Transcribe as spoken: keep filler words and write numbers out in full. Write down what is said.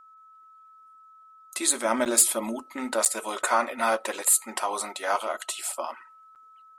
Diese Wärme lässt vermuten, dass der Vulkan innerhalb der letzten tausend Jahre aktiv war.